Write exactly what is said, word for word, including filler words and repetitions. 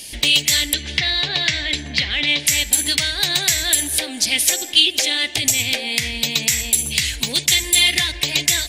देगा नुकसान जाने से भगवान समझे सबकी जात ने वो तन्ने रखेगा